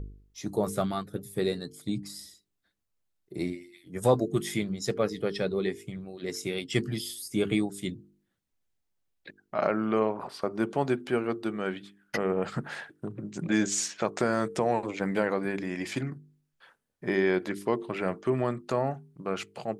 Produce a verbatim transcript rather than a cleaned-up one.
Je suis constamment en train de faire les Netflix et je vois beaucoup de films. Je ne sais pas si toi tu adores les films ou les séries. Tu es plus série ou film? Alors, ça dépend des périodes de ma vie. Euh, des, certains temps, j'aime bien regarder les, les films. Et euh, des fois, quand j'ai un peu moins de temps, bah, je prends